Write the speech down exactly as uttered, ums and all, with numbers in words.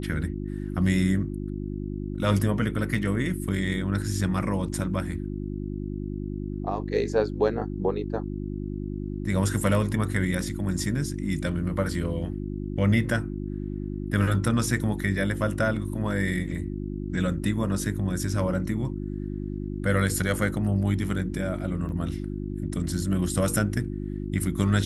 chévere. A mí, la última película que yo vi fue una que se llama Robot Salvaje. Ah, ok, esa es buena, bonita. Digamos que fue la última que vi así como en cines y también me pareció bonita. De pronto, no sé, como que ya le falta algo como de, de lo antiguo, no sé, como de ese sabor antiguo, pero la historia fue como muy diferente a, a lo normal. Entonces me gustó bastante y fui con una